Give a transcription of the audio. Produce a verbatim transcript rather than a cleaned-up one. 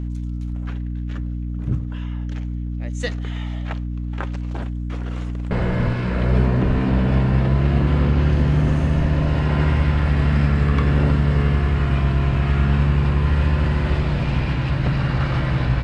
Alright, sit.